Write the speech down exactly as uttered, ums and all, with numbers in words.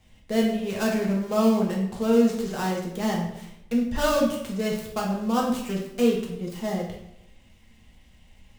Then he uttered a moan and closed his eyes again, impelled to this by the monstrous ache in his head.